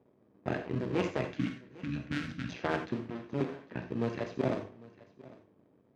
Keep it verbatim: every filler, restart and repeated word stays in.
But in the next decade, we, we, we strive to include customers as well.